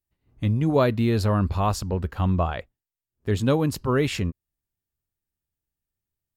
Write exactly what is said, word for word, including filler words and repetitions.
and new ideas are impossible to come by. There's no inspiration.